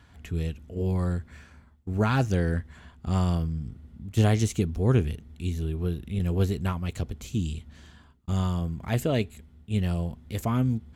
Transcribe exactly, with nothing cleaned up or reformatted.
to it, or rather, um, did I just get bored of it easily? Was, you know, was it not my cup of tea? Um, I feel like, you know, if I'm